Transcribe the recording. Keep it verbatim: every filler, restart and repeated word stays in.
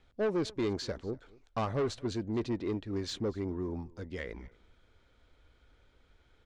All this being settled, our host was admitted into his smoking room again.